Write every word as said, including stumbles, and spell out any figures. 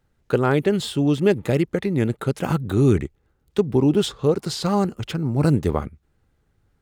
کلاینٹن سوز مےٚ گرٕ پیٹھٕ ننہٕ خٲطرٕ اکھ گٲڑۍ تہٕ بہٕ روٗدس حیرتہٕ سان أچھن مرن دِوان۔